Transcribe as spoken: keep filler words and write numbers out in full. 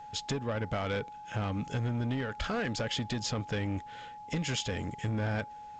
did write about it, um, and then the New York Times actually did something interesting in that